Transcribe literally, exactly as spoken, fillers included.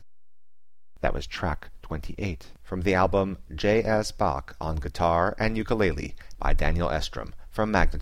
That was track twenty-eight, from the album J S Bach on Guitar and Ukulele by Daniel Estrom from Magnetone.